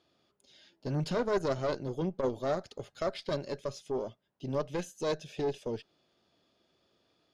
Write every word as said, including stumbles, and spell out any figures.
Der nun teilweise erhaltene Rundbau ragt auf Kragsteinen etwas vor, die Nordwestseite fehlt vollständig.